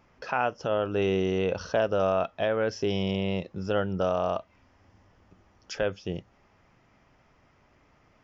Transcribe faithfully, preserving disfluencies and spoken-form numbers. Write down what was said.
Castley had everything turned trippy.